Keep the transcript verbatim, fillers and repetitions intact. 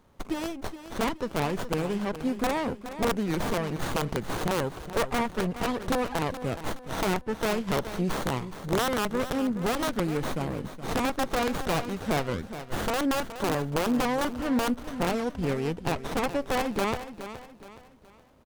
Shopify is there to help you grow. Whether you're selling scented soap or offering outdoor outfits, Shopify helps you sell wherever and whenever you're selling. Shopify's got you covered. Sign up for a one dollar per month trial period at Shopify dot com.